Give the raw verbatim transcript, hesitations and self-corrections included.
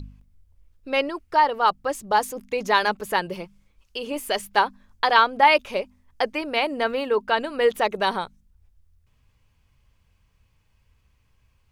ਮੈਨੂੰ ਘਰ ਵਾਪਸ ਬੱਸ ਉੱਤੇ ਜਾਣਾ ਪਸੰਦ ਹੈ। ਇਹ ਸਸਤਾ, ਆਰਾਮਦਾਇਕ ਹੈ ਅਤੇ ਮੈਂ ਨਵੇਂ ਲੋਕਾਂ ਨੂੰ ਮਿਲ ਸਕਦਾ ਹਾਂ।